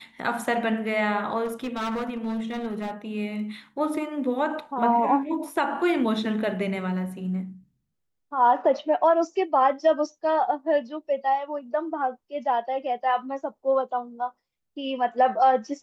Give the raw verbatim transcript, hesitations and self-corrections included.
अफसर बन गया और उसकी माँ बहुत इमोशनल हो जाती है। वो सीन बहुत हाँ। मतलब वो सबको इमोशनल कर देने वाला सीन है। हाँ सच में। और उसके बाद जब उसका अ, जो पिता है वो एकदम भाग के जाता है, कहता है अब मैं सबको बताऊंगा कि मतलब अ, जिस